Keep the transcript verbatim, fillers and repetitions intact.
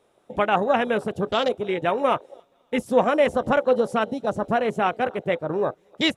पड़ा हुआ है, मैं उसे छुटाने के लिए जाऊंगा। इस सुहाने सफर को जो शादी का सफर ऐसा आकर के तय करूंगा। किस